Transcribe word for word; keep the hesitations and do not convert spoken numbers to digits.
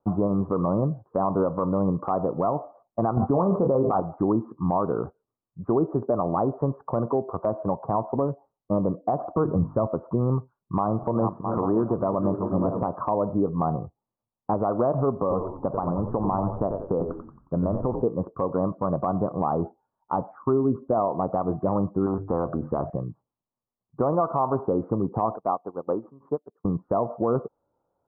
I'm James Vermillion, founder of Vermillion Private Wealth, and I'm joined today by Joyce Martyr. Joyce has been a licensed clinical professional counselor and an expert in self-esteem, mindfulness, career development, and the psychology of money. As I read her book, The Financial Mindset Fix, the mental fitness program for an abundant life, I truly felt like I was going through therapy sessions. During our conversation, we talked about the relationship between self-worth